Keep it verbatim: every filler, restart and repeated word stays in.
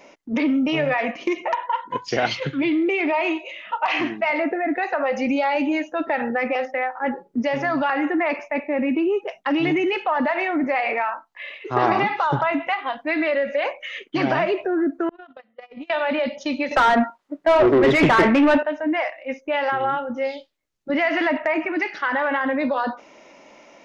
भिंडी हाँ, उगाई थी। अच्छा। भिंडी उगाई और हम्म। पहले तो मेरे को समझ ही नहीं आया कि इसको करना कैसे है, और जैसे हम्म। उगा ली तो मैं एक्सपेक्ट कर रही थी कि अगले हम्म। दिन ही पौधा भी उग जाएगा। तो मेरे हाँ। पापा इतने हंसे मेरे पे कि हाँ। भाई तू तू बन जाएगी हमारी अच्छी किसान। तो मुझे गार्डनिंग बहुत पसंद है, इसके अलावा हम्म। मुझे मुझे ऐसा लगता है कि मुझे खाना बनाना भी बहुत